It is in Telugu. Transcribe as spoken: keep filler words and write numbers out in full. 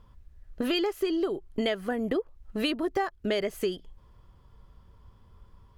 విలసిల్లు నెవ్వఁడు విభుత మెఱసి